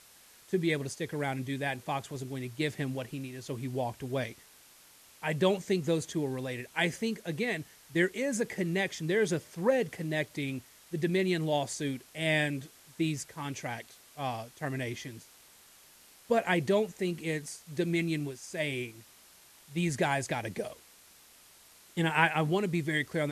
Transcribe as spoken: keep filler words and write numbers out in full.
to be able to stick around and do that, and Fox wasn't going to give him what he needed, so he walked away. I don't think those two are related. I think, again, there is a connection. There's a thread connecting the Dominion lawsuit and these contract uh, terminations. But I don't think it's Dominion was saying, these guys got to go. And I, I want to be very clear on that.